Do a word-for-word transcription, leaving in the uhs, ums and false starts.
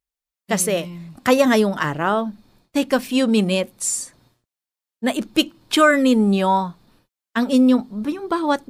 Kasi, Amen. Kaya ngayong araw, take a few minutes na i-picture ninyo ang inyong, yung bawat